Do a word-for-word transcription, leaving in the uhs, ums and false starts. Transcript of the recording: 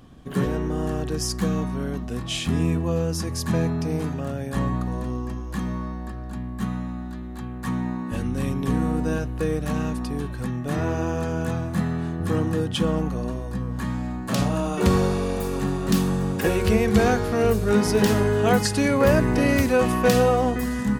Grandma discovered that she was expecting my uncle, and they knew that they'd have to come back from the jungle. Ah, they came back from Brazil, hearts too empty to fill.